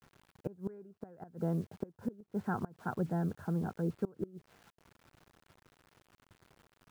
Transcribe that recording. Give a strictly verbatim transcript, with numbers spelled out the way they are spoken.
is really so evident. So please check out my chat with them coming up very shortly.